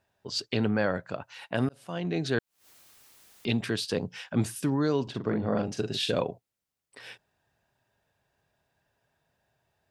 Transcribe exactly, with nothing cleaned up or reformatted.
in America. And the findings are interesting. I'm thrilled to bring her onto the show.